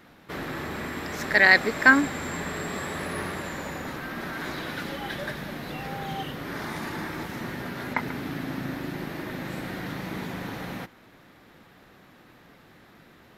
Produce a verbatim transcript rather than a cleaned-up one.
с крабиком.